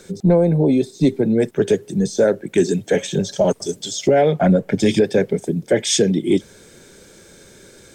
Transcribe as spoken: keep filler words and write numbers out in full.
Knowing who you're sleeping with, protecting yourself, because infections cause it to swell, and a particular type of infection, the H